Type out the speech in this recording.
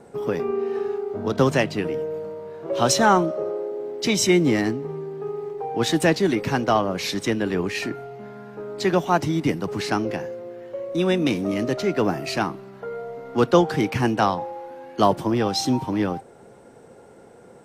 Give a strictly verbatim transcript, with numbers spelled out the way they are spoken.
会，我都在这里。好像这些年，我是在这里看到了时间的流逝。这个话题一点都不伤感，因为每年的这个晚上，我都可以看到老朋友、新朋友